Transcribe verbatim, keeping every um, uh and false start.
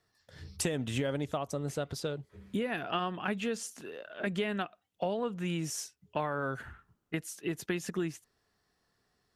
Tim, did you have any thoughts on this episode? Yeah, um, I just, again, all of these are, it's it's basically